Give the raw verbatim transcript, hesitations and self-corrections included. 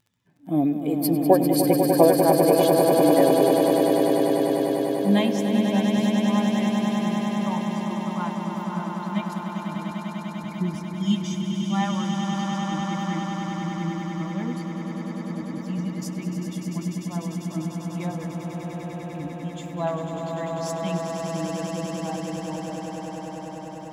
Um, it's important to stick with color combinations. Nice thing about it. Each flower has different colors. It's easy to distinguish one flower from the other. And each flower is very distinct.